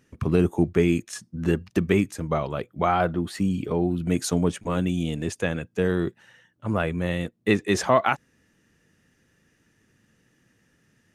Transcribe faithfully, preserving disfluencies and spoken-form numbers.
political debates, the debates about like why do C E Os make so much money and this, that, and the third. I'm like, man, it, it's hard. I